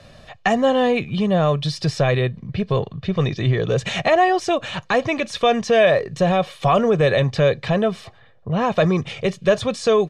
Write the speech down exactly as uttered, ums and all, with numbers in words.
And then I, you know, just decided people people need to hear this. And I also, I think it's fun to to have fun with it and to kind of laugh. I mean, it's that's what's so